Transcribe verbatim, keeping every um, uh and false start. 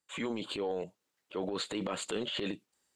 filme que eu, que eu gostei bastante, ele